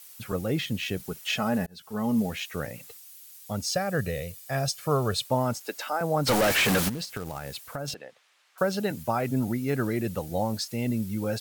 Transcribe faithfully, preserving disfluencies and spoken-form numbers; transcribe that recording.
relationship with China has grown more strained. On Saturday, asked for a response to Taiwan's election of Mister Li as president, President Biden reiterated the long-standing U S